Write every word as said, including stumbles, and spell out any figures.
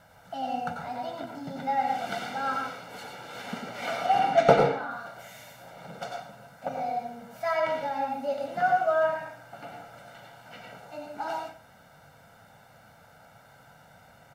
And I think these are the blocks. And the blocks. And sorry guys, there's no more. And oh.